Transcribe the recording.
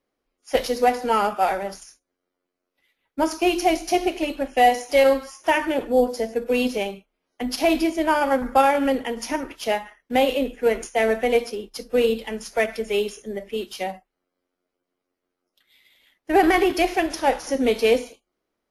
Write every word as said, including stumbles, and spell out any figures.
such as West Nile virus. Mosquitoes typically prefer still, stagnant water for breeding, and changes in our environment and temperature may influence their ability to breed and spread disease in the future. There are many different types of midges,